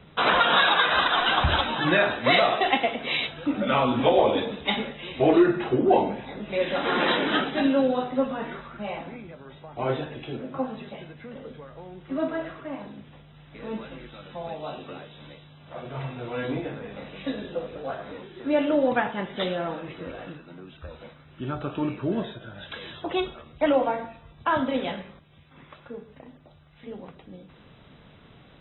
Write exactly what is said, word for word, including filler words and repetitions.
Snälla. Men allvarligt. Vad håller du på med? Förlåt, det var bara ett skämt. Ja, jättekul. Kom och sätt. Det var bara ett skämt. Det var inte farligt. Vad var det med dig? Förlåt. Men jag lovar att jag inte ska göra om det. Gillar inte att du håller på sig där. Okej, jag lovar. Aldrig igen. Gubben, förlåt mig.